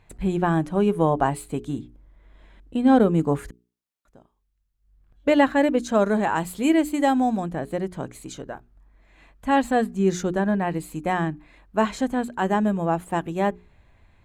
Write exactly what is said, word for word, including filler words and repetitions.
پیوندهای وابستگی. اینا رو میگفت. بالاخره به چهارراه اصلی رسیدم و منتظر تاکسی شدم. ترس از دیر شدن و نرسیدن، وحشت از عدم موفقیت